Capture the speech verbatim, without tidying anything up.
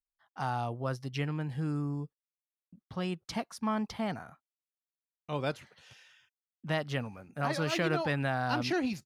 uh, was the gentleman who played Tex Montana. Oh, that's that gentleman. And also I, I, showed you know, up in. Um, I'm sure he's